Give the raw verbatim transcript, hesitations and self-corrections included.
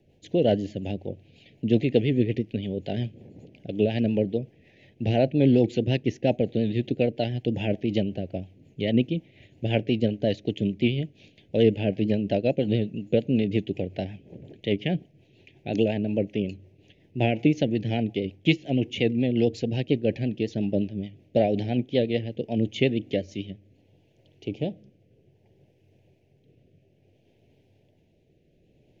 इसको राज्यसभा को, जो कि कभी विघटित नहीं होता है। अगला है नंबर दो, भारत में लोकसभा किसका प्रतिनिधित्व करता है? तो भारतीय जनता का, यानी कि भारतीय जनता इसको चुनती है और ये भारतीय जनता का प्रतिनिधित्व करता है। ठीक है। अगला है नंबर तीन, भारतीय संविधान के किस अनुच्छेद में लोकसभा के गठन के संबंध में प्रावधान किया गया है? तो अनुच्छेद इक्यासी है। ठीक है।